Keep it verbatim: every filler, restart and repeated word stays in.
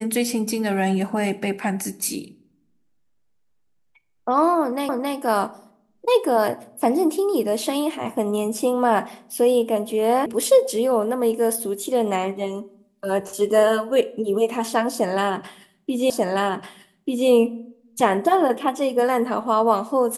最亲近的人也会背叛自己。哦，那那个那个，反正听你的声音还很年轻嘛，所以感觉不是只有那么一个俗气的男人，呃，值得为你为他伤神啦。毕竟斩断了他这个烂桃花，往后